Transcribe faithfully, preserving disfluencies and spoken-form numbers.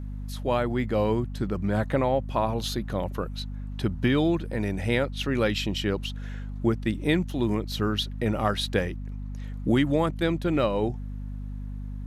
That's why we go to the Mackinac Policy Conference, to build and enhance relationships with the influencers in our state. We want them to know